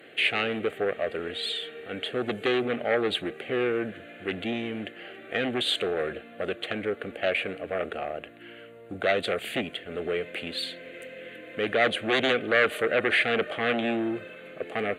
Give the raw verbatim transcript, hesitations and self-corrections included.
shine before others until the day when all is repaired, redeemed, and restored by the tender compassion of our God, who guides our feet in the way of peace. May God's radiant love forever shine upon you, upon our